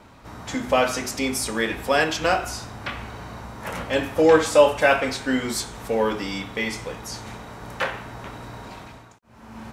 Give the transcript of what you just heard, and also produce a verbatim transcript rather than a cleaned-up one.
two five sixteenths serrated flange nuts, and four self-tapping screws for the base plates.